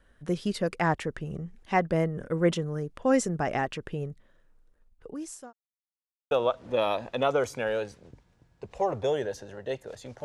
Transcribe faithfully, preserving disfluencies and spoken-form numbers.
that he took atropine, had been originally poisoned by atropine. But we saw... The, the, another scenario is the portability of this is ridiculous. You can